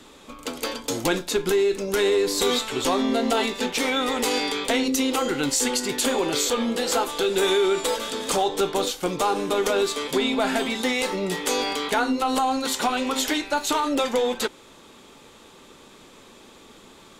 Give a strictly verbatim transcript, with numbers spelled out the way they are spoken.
Went to Blaydon Races, 'twas on the ninth of June eighteen sixty-two on a Sunday's afternoon. Caught the bus from Bamburgh's, we were heavy laden, gan along this Collingwood Street that's on the road to